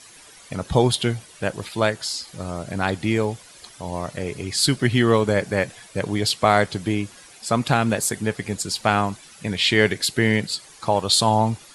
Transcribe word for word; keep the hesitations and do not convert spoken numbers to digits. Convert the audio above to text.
in a poster that reflects uh, an ideal or a, a superhero that, that, that we aspire to be. Sometimes that significance is found in a shared experience called a song.